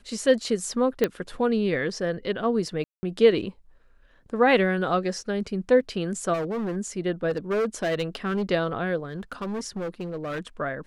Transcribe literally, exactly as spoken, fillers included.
She said she'd smoked it for twenty years, and it always made me giddy. The writer in August nineteen thirteen saw a woman seated by the roadside in County Down, Ireland, calmly smoking a large briar